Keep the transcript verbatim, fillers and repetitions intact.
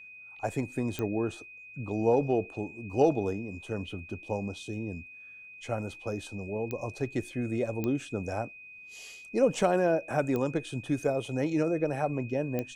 I think things are worse global, globally in terms of diplomacy and China's place in the world. I'll take you through the evolution of that. You know, China had the Olympics in two thousand eight. You know, they're going to have them again next